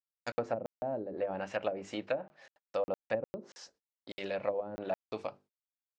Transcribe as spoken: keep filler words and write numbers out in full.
una cosa rara, le le van a hacer la visita, todos los perros, y le roban la estufa.